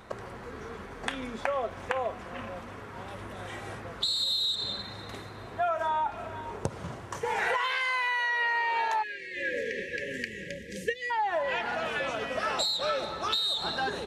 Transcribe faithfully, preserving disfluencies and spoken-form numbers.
diciotto. E ora sei! Sei! Andate!